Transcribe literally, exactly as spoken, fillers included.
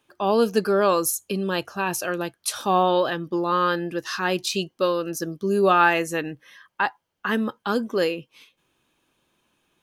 all of the girls in my class are like tall and blonde with high cheekbones and blue eyes, and I, I'm ugly.